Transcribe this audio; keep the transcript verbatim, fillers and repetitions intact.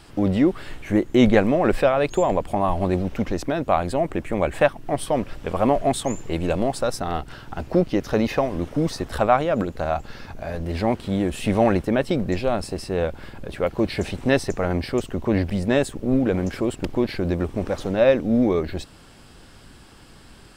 audio, je vais également le faire avec toi. On va prendre un rendez-vous toutes les semaines par exemple et puis on va le faire ensemble, mais vraiment ensemble. Et évidemment ça c'est un, un coût qui est très différent. Le coût c'est très variable. Tu as euh, des gens qui, suivant les thématiques déjà, c'est, c'est, tu vois, coach fitness c'est pas la même chose que coach business ou la même chose que coach développement personnel ou euh, je sais